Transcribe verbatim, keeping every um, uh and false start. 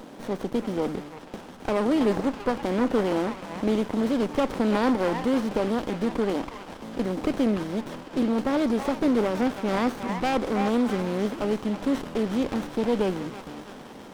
sur cet épisode. Alors oui, le groupe porte un nom coréen, mais il est composé de quatre membres, deux italiens et deux coréens. Et donc côté musique, ils vont parler de certaines de leurs influences, Bad Omens et Muse, avec une touche heavy inspirée d'Asie.